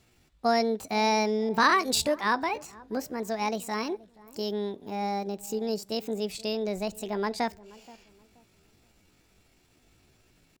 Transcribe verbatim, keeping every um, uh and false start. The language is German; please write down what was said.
Und ähm, war ein Stück Arbeit, muss man so ehrlich sein, gegen äh, eine ziemlich defensiv stehende sechziger Mannschaft.